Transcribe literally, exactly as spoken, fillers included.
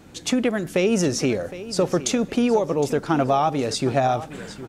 Two different phases here. So for two p orbitals, they're kind of obvious. You have